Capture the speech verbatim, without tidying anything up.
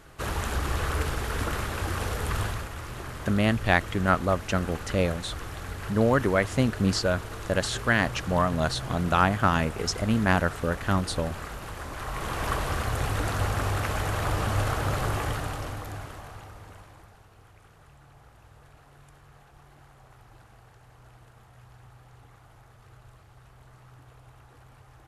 The Man Pack do not love jungle tales, nor do I think, Misa, that a scratch more or less on thy hide is any matter for a council.